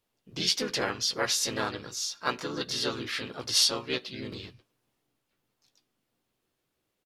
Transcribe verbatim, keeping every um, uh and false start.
These two terms were synonymous until the dissolution of the Soviet Union.